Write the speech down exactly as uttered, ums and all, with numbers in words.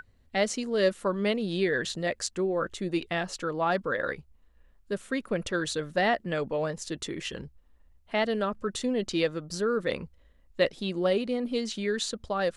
as he lived for many years next door to the Astor Library. The frequenters of that noble institution had an opportunity of observing that he laid in his year's supply of